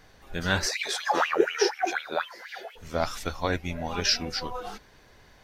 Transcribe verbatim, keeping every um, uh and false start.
به محضی که سخنرانی را شروع کردم وقفه‌های بیمارش شروع شد.